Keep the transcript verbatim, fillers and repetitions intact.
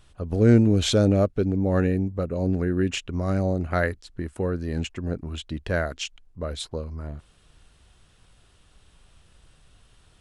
A balloon was sent up in the morning, but only reached a mile in height before the instrument was detached by slow math.